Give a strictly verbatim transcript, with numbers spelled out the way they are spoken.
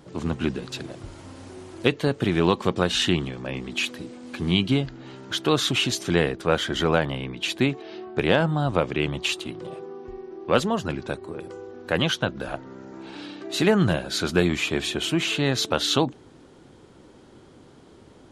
в наблюдателя. Это привело к воплощению моей мечты — книги, что осуществляет ваши желания и мечты прямо во время чтения. Возможно ли такое? Конечно, да. Вселенная, создающая все сущее, способна